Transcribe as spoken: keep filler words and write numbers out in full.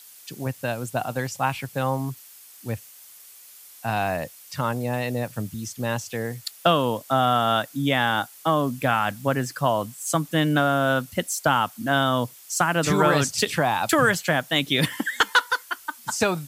with the, it was the other slasher film with uh, Tanya in it from Beastmaster. Oh, uh, yeah. Oh, God. What is it called? Something, uh, Pit Stop. No. Side of the Tourist road. Tourist Trap. Tourist Trap. Thank you. So